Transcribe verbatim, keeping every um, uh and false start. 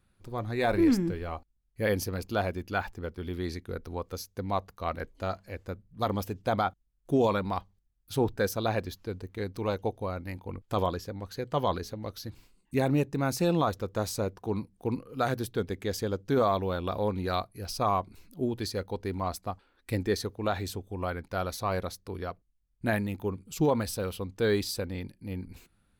vanha järjestö mm. ja, ja ensimmäiset lähetit lähtivät yli viisikymmentä vuotta sitten matkaan, että, että varmasti tämä kuolema suhteessa lähetystyöntekijöihin tulee koko ajan niin kuin tavallisemmaksi ja tavallisemmaksi. Jään miettimään sellaista tässä, että kun, kun lähetystyöntekijä siellä työalueella on ja, ja saa uutisia kotimaasta, kenties joku lähisukulainen täällä sairastuu ja näin niin kuin Suomessa, jos on töissä, niin, niin